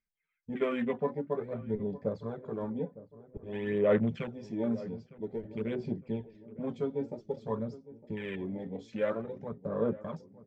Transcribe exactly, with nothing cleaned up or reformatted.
Y lo digo porque, por ejemplo, en el caso de Colombia, eh, hay muchas disidencias, lo que quiere decir que muchas de estas personas que negociaron el Tratado de Paz